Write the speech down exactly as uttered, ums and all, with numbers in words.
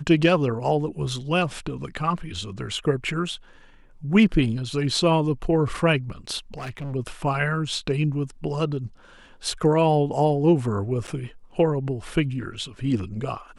together all that was left of the copies of their scriptures, weeping as they saw the poor fragments, blackened with fire, stained with blood, and scrawled all over with the horrible figures of heathen gods.